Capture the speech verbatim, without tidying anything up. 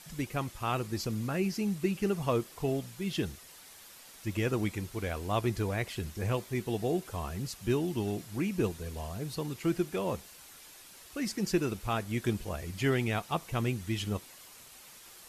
to become part of this amazing beacon of hope called Vision. Together we can put our love into action to help people of all kinds build or rebuild their lives on the truth of God. Please consider the part you can play during our upcoming Vision of